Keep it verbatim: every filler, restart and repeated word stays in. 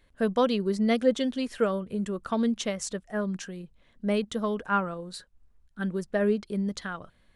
Her body was negligently thrown into a common chest of elm tree, made to hold arrows, and was buried in the tower.